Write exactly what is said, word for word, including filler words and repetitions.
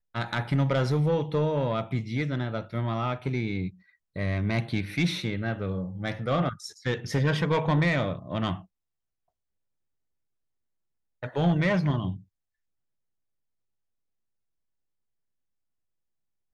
A- Aqui no Brasil voltou a pedido, né, da turma lá, aquele é, Macfish, né, do McDonald's. Você já chegou a comer ou ou não? É bom mesmo ou não?